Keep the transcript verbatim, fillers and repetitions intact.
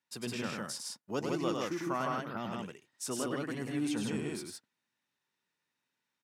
of insurance. Whether you love true crime or comedy, celebrity interviews or news,